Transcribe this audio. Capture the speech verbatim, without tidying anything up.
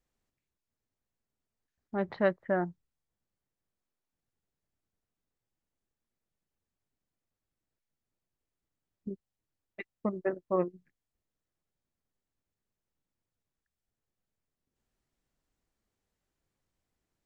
अच्छा अच्छा। बिल्कुल बिल्कुल।